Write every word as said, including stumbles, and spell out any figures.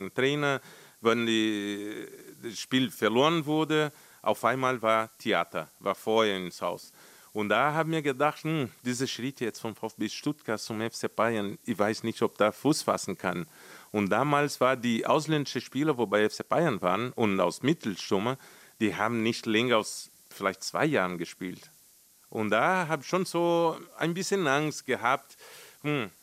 Trainer, wenn die, das Spiel verloren wurde, auf einmal war Theater, war Feuer ins Haus. Und da haben wir gedacht, hm, dieser Schritt jetzt vom VfB Stuttgart zum F C Bayern, ich weiß nicht, ob da Fuß fassen kann. Und damals waren die ausländischen Spieler, wo bei F C Bayern waren und aus Mittelstürmer, die haben nicht länger als vielleicht zwei Jahren gespielt. Und da habe ich schon so ein bisschen Angst gehabt, hm,